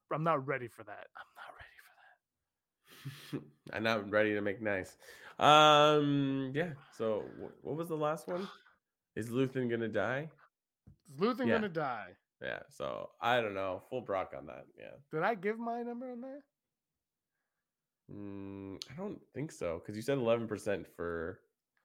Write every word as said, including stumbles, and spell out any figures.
I'm not ready for that. I'm not ready for that. I'm not ready to make nice. Um, yeah. So what was the last one? Is Luthen gonna die? Is Luthen yeah. gonna die? Yeah. So I don't know. Full Brock on that. Yeah. Did I give my number on that? Mm, I don't think so, because you said eleven percent for